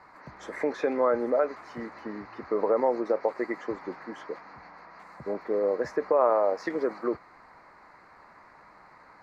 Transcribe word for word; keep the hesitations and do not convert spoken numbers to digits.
ce fonctionnement animal qui, qui, qui peut vraiment vous apporter quelque chose de plus, quoi. Donc euh, restez pas, si vous êtes bloqué